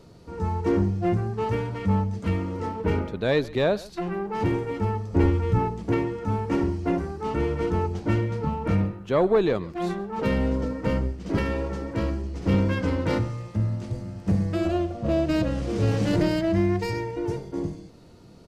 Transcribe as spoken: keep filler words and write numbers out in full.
Today's guest, Joe Williams.